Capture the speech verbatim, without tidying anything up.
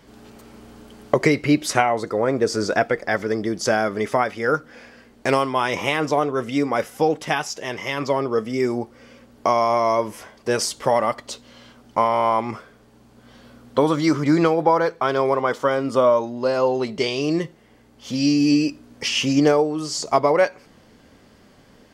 Okay peeps, how's it going? This is Epic Everything Dude seventy-five here, and on my hands-on review, my full test and hands-on review of this product, um, those of you who do know about it, I know one of my friends, uh, Lily Dane, he, she knows about it.